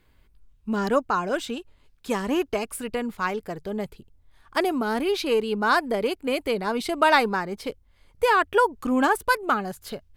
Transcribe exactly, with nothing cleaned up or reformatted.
મારો પાડોશી ક્યારેય ટેક્સ રિટર્ન ફાઈલ કરતો નથી અને મારી શેરીમાં દરેકને તેના વિશે બડાઈ મારે છે. તે આટલો ઘૃણાસ્પદ માણસ છે.